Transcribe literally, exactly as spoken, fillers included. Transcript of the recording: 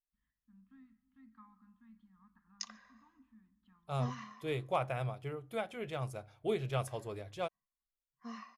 啊，对，挂单嘛，就是对啊，就是这样子啊，我也是这样操作的呀。这样，唉。